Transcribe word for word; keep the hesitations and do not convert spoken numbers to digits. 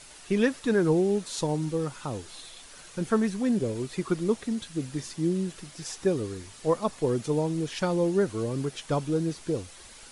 He lived in an old sombre house, and from his windows he could look into the disused distillery, or upwards along the shallow river on which Dublin is built.